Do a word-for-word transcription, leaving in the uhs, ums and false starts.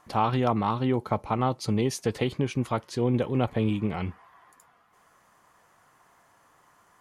Parlamentarier Mario Capanna zunächst der Technischen Fraktion der Unabhängigen an.